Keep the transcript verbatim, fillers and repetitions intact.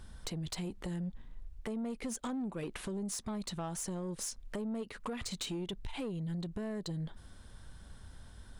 To imitate them, they make us ungrateful in spite of ourselves. They make gratitude a pain and a burden.